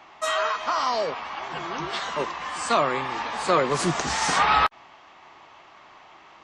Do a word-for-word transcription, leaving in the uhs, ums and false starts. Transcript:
Ow! Oh, sorry. Sorry, wasn't...